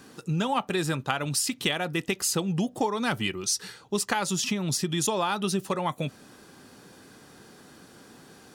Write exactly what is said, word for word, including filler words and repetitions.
não apresentaram sequer a detecção do coronavírus. Os casos tinham sido isolados e foram acompanhados